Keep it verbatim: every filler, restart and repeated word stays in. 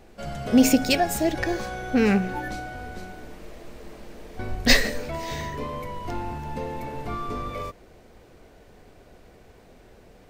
Ni siquiera cerca. Hmm.